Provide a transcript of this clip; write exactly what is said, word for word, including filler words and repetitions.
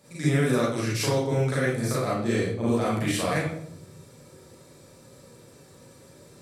nikdy nevedel, akože čo konkrétne sa tam deje, lebo tam prišla, hej.